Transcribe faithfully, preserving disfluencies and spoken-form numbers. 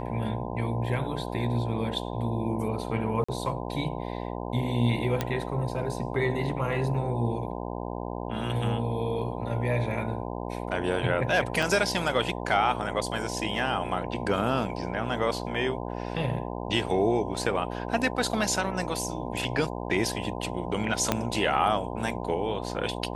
Mano, eu já gostei dos Veloz, do Velozes e Furiosos, só que e eu acho que eles começaram a se perder demais no, Uhum. no na viajada. A viajada. É, porque antes era assim um negócio de carro, um negócio mais assim, ah, uma de gangues, né? Um negócio meio É, de roubo, sei lá. Aí depois começaram um negócio gigantesco de, tipo, dominação mundial, um negócio. Acho que